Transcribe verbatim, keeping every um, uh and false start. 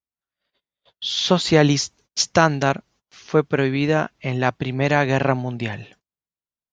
Socialist Standard fue prohibida en la Primera Guerra Mundial.